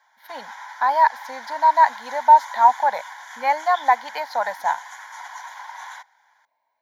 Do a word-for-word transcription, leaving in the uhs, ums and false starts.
ᱯᱷᱤᱱ ᱟᱭᱟᱜ ᱥᱤᱨᱡᱚᱱᱟᱱᱟᱜ ᱜᱤᱨᱟᱹᱵᱟᱥ ᱴᱷᱟᱶ ᱠᱚᱨᱮ ᱧᱮᱞᱧᱟᱢ ᱞᱟᱹᱜᱤᱫ ᱮ ᱥᱚᱨᱮᱥᱟ ᱾